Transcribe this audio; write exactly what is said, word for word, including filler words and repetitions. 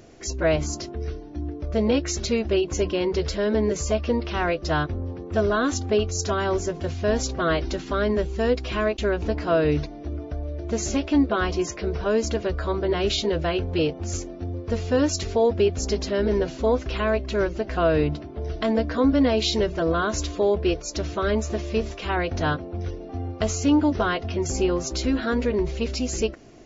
expressed. The next two beats again determine the second character. The last beat styles of the first byte define the third character of the code. The second byte is composed of a combination of eight bits. The first four bits determine the fourth character of the code. And the combination of the last four bits defines the fifth character. A single byte conceals two hundred fifty-six